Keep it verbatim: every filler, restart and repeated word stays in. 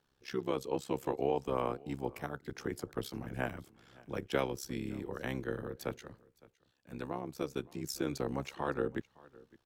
Tshuva is also for all the evil character traits a person might have, like jealousy or anger, et cetera. And the Rambam says that these sins are much harder